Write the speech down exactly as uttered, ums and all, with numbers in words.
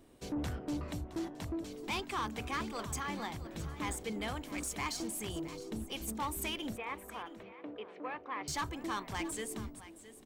Bangkok, the capital of Thailand, has been known for its fashion scene, its pulsating dance club, its world-class shopping complexes,